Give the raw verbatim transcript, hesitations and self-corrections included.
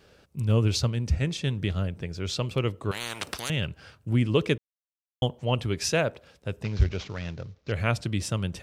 No, there's some intention behind things. There's some sort of grand plan. We look at, don't want to accept that things are just random. There has to be some intention.